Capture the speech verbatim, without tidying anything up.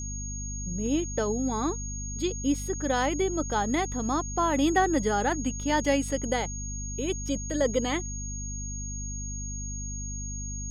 में टऊ आं जे इस कराए दे मकानै थमां प्हाड़ें दा नजारा दिक्खेआ जाई सकदा ऐ। एह् चित्त लग्गना ऐ!